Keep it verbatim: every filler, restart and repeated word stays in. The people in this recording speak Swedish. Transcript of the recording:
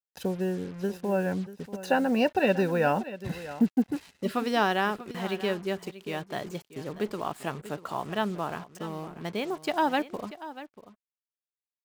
tror vi, vi, får, vi får träna mer på det, du och jag. Det får vi göra. Herregud, jag tycker ju att det är jättejobbigt att vara framför kameran bara. Så, men det är något jag övar på.